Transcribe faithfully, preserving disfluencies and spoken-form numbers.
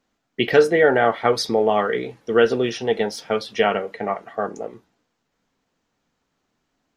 Because they are now House Mollari, the resolution against House Jaddo cannot harm them.